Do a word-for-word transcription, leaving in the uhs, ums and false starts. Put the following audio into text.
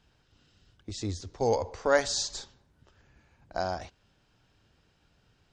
He sees the poor oppressed. Uh,